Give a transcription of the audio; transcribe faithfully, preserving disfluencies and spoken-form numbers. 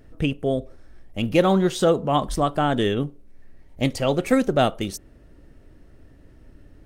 people and get on your soapbox like I do and tell the truth about these.